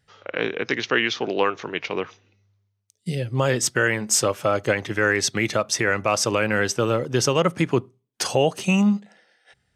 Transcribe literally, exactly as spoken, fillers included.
I, I think it's very useful to learn from each other. Yeah, my experience of uh, going to various meetups here in Barcelona is that there, there's a lot of people talking